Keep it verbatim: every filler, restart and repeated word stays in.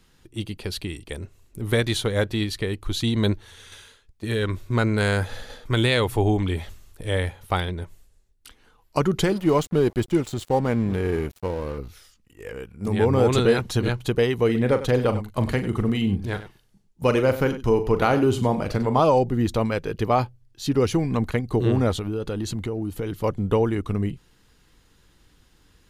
ikke kan ske igen. Hvad det så er, det skal jeg ikke kunne sige, men øh, man, øh, man lærer jo forhåbentlig af fejlene. Og du talte jo også med bestyrelsesformanden øh, for ja, nogle ja, måneder måned, tilbage, ja. til, ja. tilbage, hvor I netop talte om, omkring økonomien. Ja. Hvor det i hvert fald på, på dig lød som om, at han var meget overbevist om, at, at det var situationen omkring corona mm. og så videre, der ligesom gjorde udfald for den dårlige økonomi.